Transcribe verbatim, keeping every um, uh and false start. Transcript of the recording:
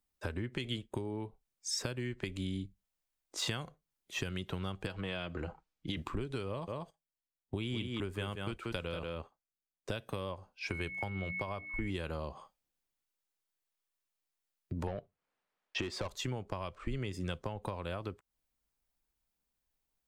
Salut Peggyco. Salut Peggy. Tiens, tu as mis ton imperméable. Il pleut dehors? Oui, oui, il pleuvait un, un peu tout à l'heure. D'accord, je vais prendre mon parapluie alors. Bon, j'ai sorti mon parapluie mais il n'a pas encore l'air de